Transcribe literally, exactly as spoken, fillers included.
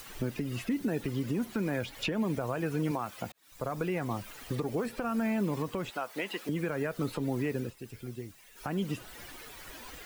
Но это действительно это единственное, чем им давали заниматься. Проблема. С другой стороны, нужно точно отметить невероятную самоуверенность этих людей. Они действительно...